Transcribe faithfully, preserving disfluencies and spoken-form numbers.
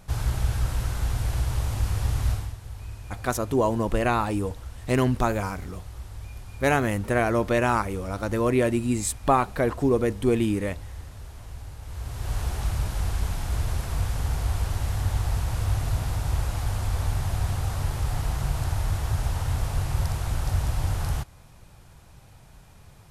a casa tua un operaio e non pagarlo. Veramente, raga, l'operaio, la categoria di chi si spacca il culo per due lire.